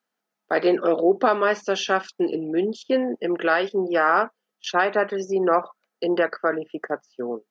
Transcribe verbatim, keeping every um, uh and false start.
Bei den Europameisterschaften in München im gleichen Jahr scheiterte sie noch in der Qualifikation.